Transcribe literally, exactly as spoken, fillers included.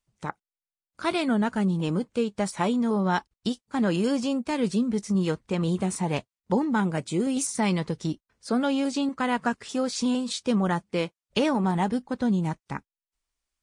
た。彼の中に眠っていた才能は一家の友人たる人物によって見出され、ボンバンがじゅういっさいの時、その友人から学費を支援してもらって絵を学ぶことになった。